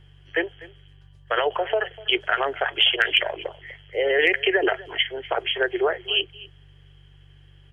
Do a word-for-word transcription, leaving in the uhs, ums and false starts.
فلو كسر يبقى ننصح بالشراء ان شاء الله. آه غير كده لا، مش ننصح بالشراء دلوقتي.